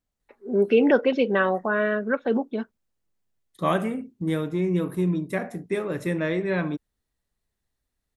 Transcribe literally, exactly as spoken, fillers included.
Ừ, kiếm được cái việc nào qua group Facebook chưa? Có chứ, nhiều chứ, nhiều khi mình chat trực tiếp ở trên đấy, thế là mình